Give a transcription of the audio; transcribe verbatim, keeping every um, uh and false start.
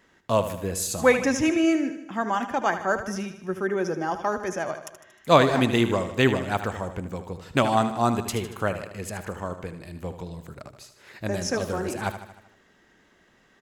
of this song. Wait, does he mean harmonica by harp? Does he refer to it as a mouth harp? Is that what? Oh, I mean, they wrote they wrote after harp and vocal. No, on, on the tape credit is after harp and, and vocal overdubs. And That's then so other funny. Is after.